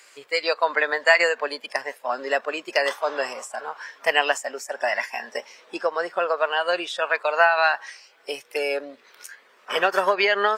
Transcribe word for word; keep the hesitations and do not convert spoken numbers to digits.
Ministerio complementario de políticas de fondo, y la política de fondo es esa, ¿no? Tener la salud cerca de la gente. Y como dijo el gobernador, y yo recordaba, este, en otros gobiernos